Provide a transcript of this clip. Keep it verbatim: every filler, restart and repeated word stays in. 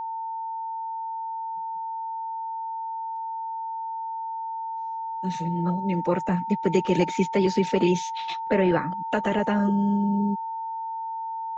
Ay, no me importa. Después de que él exista, yo soy feliz. Pero ahí va. Tataratán.